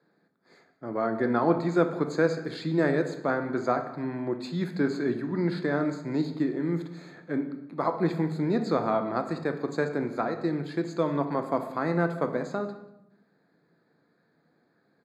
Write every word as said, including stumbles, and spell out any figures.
Aber genau dieser Prozess schien ja jetzt beim besagten Motiv des äh, Judensterns, nicht geimpft, äh, überhaupt nicht funktioniert zu haben. Hat sich der Prozess denn seit dem Shitstorm nochmal verfeinert, verbessert?